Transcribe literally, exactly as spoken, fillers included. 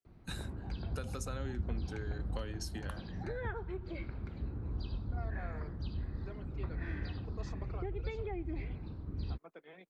تالتة ثانوي كنت كويس فيها يعني. انا زي ما قلت لك كنت اصلا بكره عامة يعني